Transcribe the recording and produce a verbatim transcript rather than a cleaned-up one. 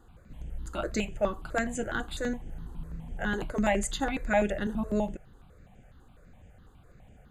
It's got a deep pore cleansing action, and it combines cherry powder and jojoba